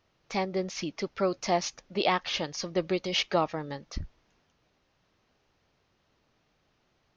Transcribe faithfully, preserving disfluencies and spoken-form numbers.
tendency to protest the actions of the British government.